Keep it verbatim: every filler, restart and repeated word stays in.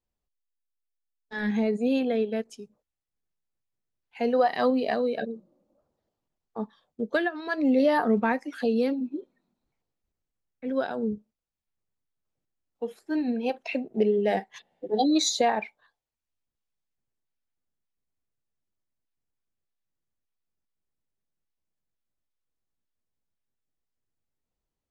آه، هذه ليلتي. حلوة قوي قوي قوي. اه. وكل عموما اللي هي رباعات الخيام دي حلوة قوي. خصوصا ان هي بتحب ال- بتغني الشعر.